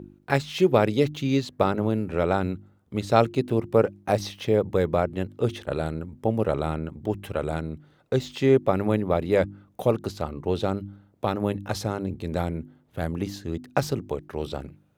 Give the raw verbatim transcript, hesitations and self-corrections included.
اَسہِ چھِ واریاہ چیٖز پانہٕ ؤنۍ رَلان مِثال کے طور پر اَسہِ چھِ بٲے بارنٮ۪ن أچھ رَلان بُمہٕ رَلان بُتھ رَلان أسۍ چھِ پانہٕ ؤنۍ واریاہ خۄلقہٕ سان روزان پانہٕ ؤنۍ اَسان گِنٛدان فیملی سۭتۍ اَصٕل پٲٹھۍ روزان۔